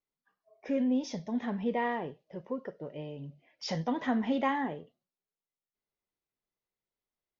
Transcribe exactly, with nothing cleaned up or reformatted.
คืนนี้ฉันต้องทำให้ได้ เธอพูดกับตัวเอง ฉันต้องทำให้ได้